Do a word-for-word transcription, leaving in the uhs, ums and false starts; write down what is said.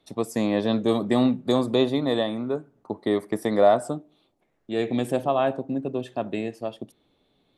Tipo assim, a gente deu, deu, um, deu uns beijinhos nele ainda, porque eu fiquei sem graça. E aí eu comecei a falar, ai, tô com muita dor de cabeça, eu acho que eu